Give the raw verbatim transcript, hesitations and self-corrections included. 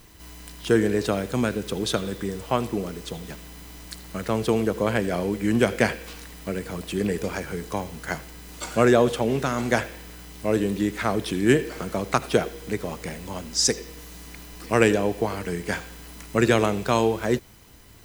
最願你在今日嘅早上裏邊看顧我哋眾人，我哋當中若果係有軟弱嘅，我哋求主嚟到係去剛強；我哋有重擔嘅，我哋願意靠主能夠得着呢個嘅安息；我哋有掛慮嘅，我哋就能夠喺